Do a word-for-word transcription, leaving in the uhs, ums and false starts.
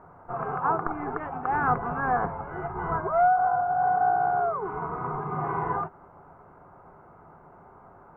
How are you getting down from there? Woo!